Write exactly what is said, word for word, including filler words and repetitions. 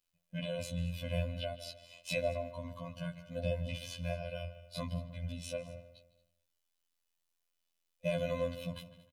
Hur deras liv förändrats sedan de kom i kontakt med den livslära som boken visar mot. Även om man fort